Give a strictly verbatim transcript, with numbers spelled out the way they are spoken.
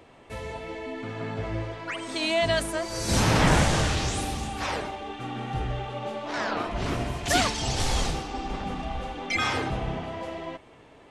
İyi nasıl?